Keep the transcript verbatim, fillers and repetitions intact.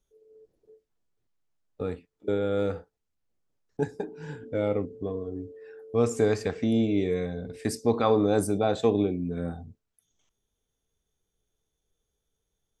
طيب آه يا رب اللهم آمين. بص يا باشا، في آه، فيسبوك أول ما نزل بقى شغل